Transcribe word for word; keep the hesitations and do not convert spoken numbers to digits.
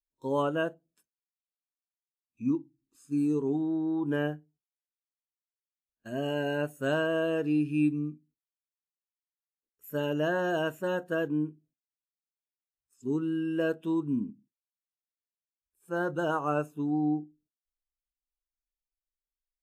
قالت يؤثرون آثارهم ثلاثة ثلة فبعثوا